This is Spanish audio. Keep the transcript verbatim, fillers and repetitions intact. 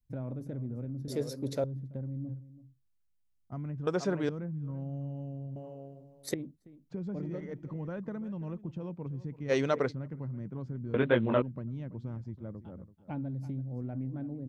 Administrador de servidores, no sé si has escuchado ese término. Administrador de servidores, no. Sí. Sí, o sea, sí, eh, como tal el término no lo he escuchado, pero sí sé que hay una persona que pues mete los servidores de alguna compañía, cosas así, claro, claro. Ándale, sí, o la misma nube,